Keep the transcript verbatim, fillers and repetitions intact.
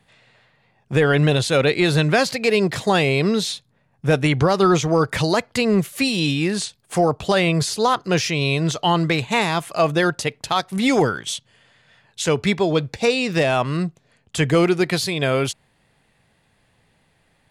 there in Minnesota is investigating claims that the brothers were collecting fees for playing slot machines on behalf of their TikTok viewers. So people would pay them to go to the casinos.